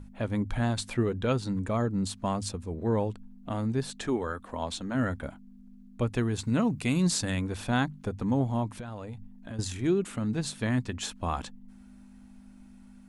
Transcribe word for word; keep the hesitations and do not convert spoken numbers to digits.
having passed through a dozen garden spots of the world on this tour across America. But there is no gainsaying the fact that the Mohawk Valley, as viewed from this vantage spot,